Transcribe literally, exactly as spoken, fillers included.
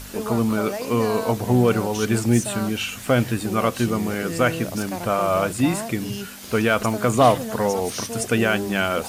коли ми обговорювали різницю між фентезі-наративами західним та азійським, то я там казав про протистояння